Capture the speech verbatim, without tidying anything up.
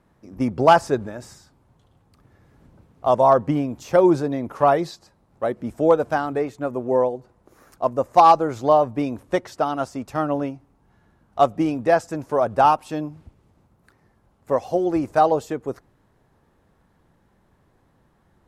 the blessedness of our being chosen in Christ, right, before the foundation of the world, of the Father's love being fixed on us eternally, of being destined for adoption, for holy fellowship with